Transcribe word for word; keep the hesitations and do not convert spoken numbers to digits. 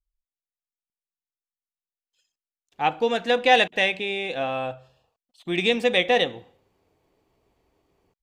आपको मतलब क्या लगता है कि स्क्विड गेम से बेटर है वो?